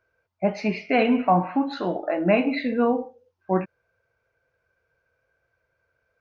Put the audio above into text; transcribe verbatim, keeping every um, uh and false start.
Het systeem van voedsel- en medische hulp voor